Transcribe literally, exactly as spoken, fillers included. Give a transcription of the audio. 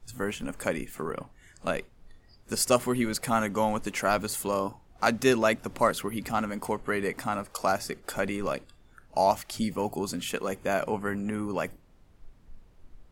version of Cudi for real. Like the stuff where he was kind of going with the Travis flow. I did like the parts where he kind of incorporated kind of classic Cudi like off key vocals and shit like that over new like